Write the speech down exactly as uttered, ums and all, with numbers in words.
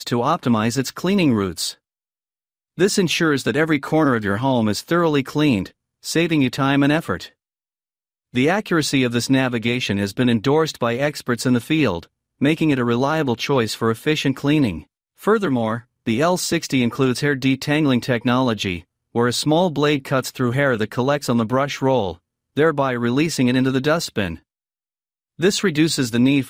to optimize its cleaning routes. This ensures that every corner of your home is thoroughly cleaned, saving you time and effort. The accuracy of this navigation has been endorsed by experts in the field, making it a reliable choice for efficient cleaning. Furthermore, the L sixty includes hair detangling technology, where a small blade cuts through hair that collects on the brush roll, thereby releasing it into the dustbin. This reduces the need